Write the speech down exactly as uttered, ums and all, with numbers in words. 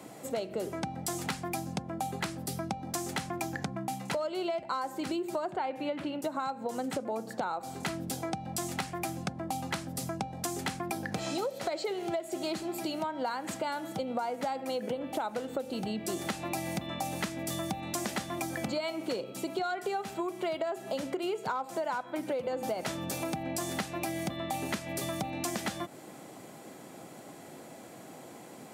vehicle. Kohli led R C B first I P L team to have women support staff. New special investigations team on land scams in Vizag may bring trouble for T D P. J and K. Security of fruit traders increased after apple traders' death.